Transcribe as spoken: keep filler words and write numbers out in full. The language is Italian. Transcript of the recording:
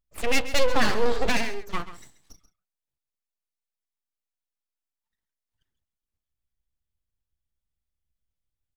si mette in mano dentro.